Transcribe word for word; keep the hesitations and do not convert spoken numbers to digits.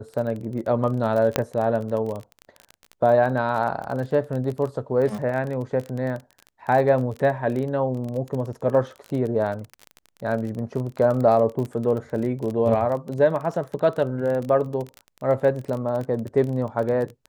السنة الجديدة، أو مبني على كأس العالم دوت. فيعني ع- أنا شايف إن دي فرصة كويسة يعني، وشايف إن هي حاجة متاحة لينا وممكن ما تتكررش كتير يعني. يعني مش بنشوف الكلام ده على طول في دول الخليج ودول العرب، زي ما حصل في قطر برضو مرة فاتت لما كانت بتبني وحاجات.